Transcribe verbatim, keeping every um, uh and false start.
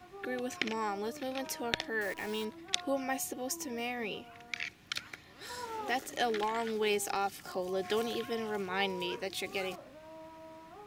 agree with Mom. Let's move into a herd. I mean, who am I supposed to marry? That's a long ways off, Cola. Don't even remind me that you're getting...